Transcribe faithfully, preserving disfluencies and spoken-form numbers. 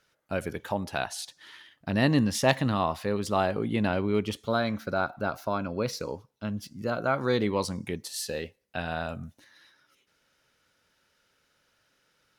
over the contest. And then in the second half, it was like, you know, we were just playing for that that final whistle, and that that really wasn't good to see. Um,